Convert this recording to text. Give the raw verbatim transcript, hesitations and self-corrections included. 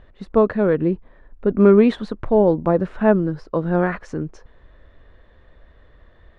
She spoke hurriedly, but Maurice was appalled by the firmness of her accent.